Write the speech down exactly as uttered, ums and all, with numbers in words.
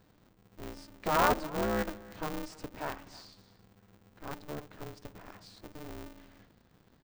is God's word comes to pass. God's word comes to pass. And